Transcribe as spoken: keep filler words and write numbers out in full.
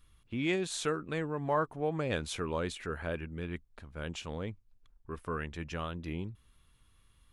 "He is certainly a remarkable man," Sir Leicester had admitted conventionally, referring to John Dene.